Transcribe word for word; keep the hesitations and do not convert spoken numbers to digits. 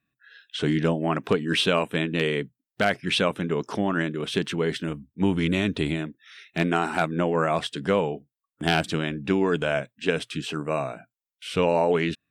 So you don't want to put yourself in a, back yourself into a corner, into a situation of moving into him and not have nowhere else to go and have to endure that just to survive. So always